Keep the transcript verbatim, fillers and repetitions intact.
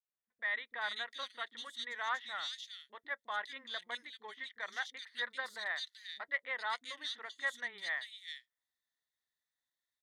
ਪੈਰੀ ਕਾਰਨਰ ਤੋਂ ਸੱਚਮੁੱਚ ਨਿਰਾਸ਼ ਹਾਂ। ਉੱਥੇ ਪਾਰਕਿੰਗ ਲੱਭਣ ਦੀ ਕੋਸ਼ਿਸ਼ ਕਰਨਾ ਇੱਕ ਸਿਰਦਰਦ ਹੈ ਅਤੇ ਇਹ ਰਾਤ ਨੂੰ ਵੀ ਸੁਰੱਖਿਅਤ ਨਹੀਂ ਹੈ।